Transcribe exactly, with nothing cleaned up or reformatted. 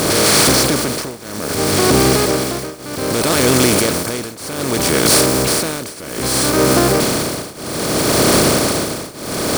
Stupid programmer. But I only get paid in sandwiches. Sad face.